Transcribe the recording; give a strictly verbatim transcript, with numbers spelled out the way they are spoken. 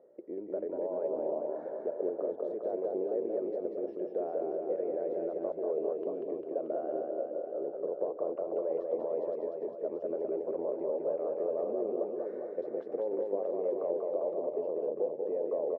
ympäri maailmaa ja kuinka sitä niin leviämistä pystytään erinäisillä tapoilla kiihdyttämään propagandakoneistomaisesti tämmöisellä informaatio-operaatioilla ja muilla. Esimerkiksi trollifarmien kautta, automatisoidurobottien kautta,